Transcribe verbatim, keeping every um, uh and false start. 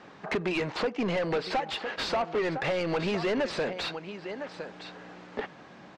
could be inflicting him with such suffering and pain when he's innocent.